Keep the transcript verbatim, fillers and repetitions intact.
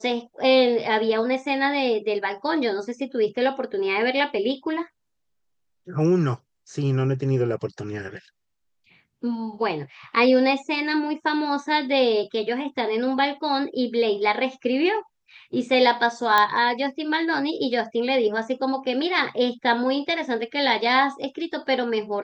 Entonces, eh, había una escena de, del balcón. Yo no sé si tuviste la oportunidad de ver la película. Aún no, sí, no, no he tenido la oportunidad de ver. Mm, Bueno, hay una escena muy famosa de que ellos están en un balcón y Blade la reescribió y se la pasó a, a Justin Baldoni y Justin le dijo así como que, mira, está muy interesante que la hayas escrito, pero mejor